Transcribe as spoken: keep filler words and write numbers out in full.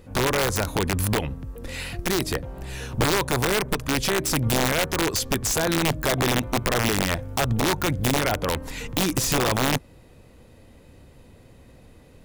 которая заходит в дом. Третье. Блок ЭВР подключается к генератору специальным кабелем управления от блока к генератору и силовым